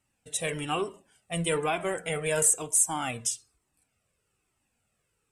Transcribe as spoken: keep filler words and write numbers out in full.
terminal and the arrival areas outside.